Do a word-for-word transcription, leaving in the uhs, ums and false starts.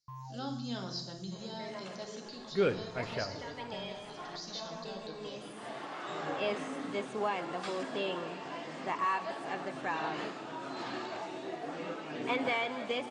L'ambiance familiale est assez Good, culturelle I grâce shall. au Happiness père est aussi chanteur d'opéra. is this one, the whole thing, the abs of the frog. And then this